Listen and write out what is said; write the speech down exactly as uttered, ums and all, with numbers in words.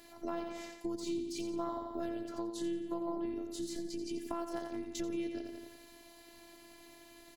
来，国际经贸、外人投资、观光旅游支撑经济发展与就业的